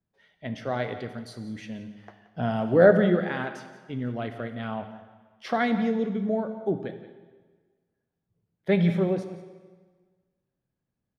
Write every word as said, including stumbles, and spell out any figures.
and try a different solution. Uh, wherever you're at in your life right now, try and be a little bit more open. Thank you for listening.